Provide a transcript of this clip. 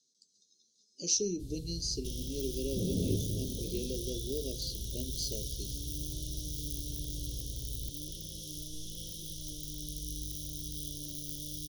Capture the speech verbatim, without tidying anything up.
Acu yewwin inselmen irebraben i uxxam mgal adabu ɣef ssebba n tsertit?